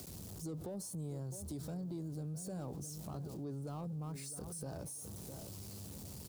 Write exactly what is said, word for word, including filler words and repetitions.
The Bosnians defended themselves but without much success.